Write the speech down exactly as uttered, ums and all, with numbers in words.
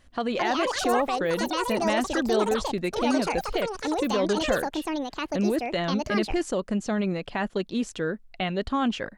How the abbot Ceolfrid sent master builders to the king of the Picts to build a church, and with them an epistle concerning the Catholic Easter and the tonsure.